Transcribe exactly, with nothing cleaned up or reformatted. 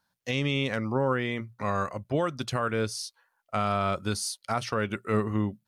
Amy and Rory are aboard the TARDIS, uh, this asteroid uh, who